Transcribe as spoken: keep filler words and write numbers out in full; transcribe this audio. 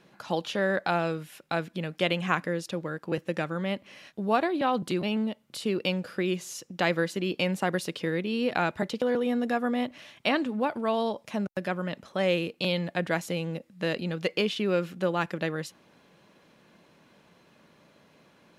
culture of, of, you know, getting hackers to work with the government. What are y'all doing to increase diversity in cybersecurity, uh, particularly in the government? And what role can the government play in addressing the, you know, the issue of the lack of diversity?